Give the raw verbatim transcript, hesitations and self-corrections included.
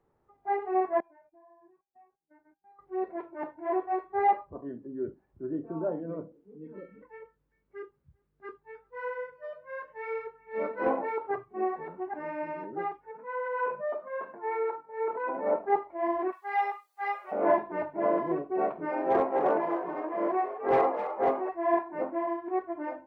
有有些现在那个。